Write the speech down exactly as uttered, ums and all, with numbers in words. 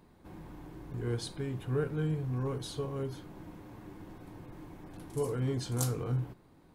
U S B correctly on the right side. What we need to know though.